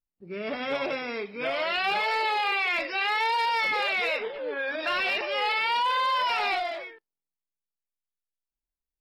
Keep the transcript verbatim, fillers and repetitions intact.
Gay, gay, gay, gay.